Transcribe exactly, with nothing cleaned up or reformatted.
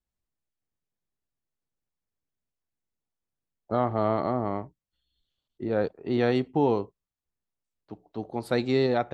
Aham, aham. E aí, e aí, pô, tu, tu consegue até